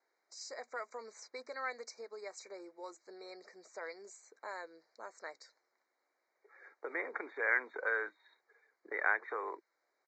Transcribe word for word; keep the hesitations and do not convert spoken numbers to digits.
from speaking around the table yesterday, was the main concerns um, last night? The main concerns is the actual